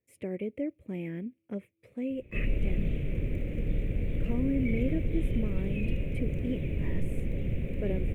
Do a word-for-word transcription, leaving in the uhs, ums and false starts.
started their plan of play acting. Colin made up his mind to eat less, but